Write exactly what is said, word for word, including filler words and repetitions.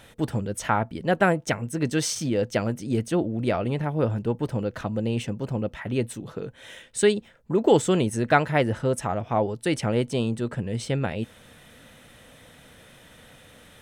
不同的差别。那当然讲这个就细了，讲了也就无聊了，因为它会有很多不同的 combination 不同的排列组合。所以如果说你只是刚开始喝茶的话，我最强烈建议就可能先买一